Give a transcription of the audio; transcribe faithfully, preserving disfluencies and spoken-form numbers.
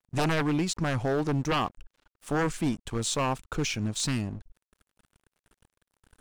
Then I released my hold and dropped, four feet to a soft cushion of sand.